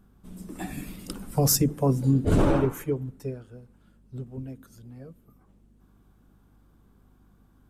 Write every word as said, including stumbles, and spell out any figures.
Você pode me pegar o filme Terra do Boneco de Neve?